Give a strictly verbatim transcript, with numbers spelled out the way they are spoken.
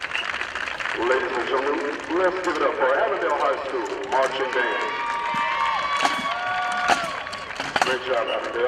Ladies and gentlemen, let's give it up for Avondale High School Marching Band. Great job, Avondale.